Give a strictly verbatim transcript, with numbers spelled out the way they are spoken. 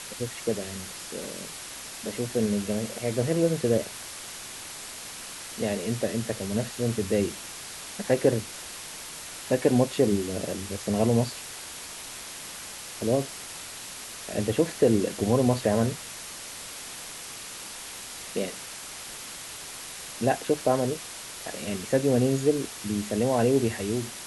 ما بشوفش كده يعني، بس آه، بشوف ان الجماهير، هي الجماهير لازم تضايق. يعني انت انت كمنافس لازم تتضايق. فاكر فاكر ماتش ال- السنغال ومصر؟ خلاص. انت شفت الجمهور المصري عمل ايه؟ يعني لا، شفت عمل ايه؟ يعني ساديو ماني ينزل بيسلموا عليه وبيحيوه.